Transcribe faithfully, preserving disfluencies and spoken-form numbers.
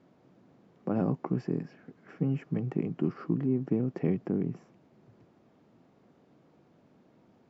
But at all cruises, French ventured into truly veiled territories.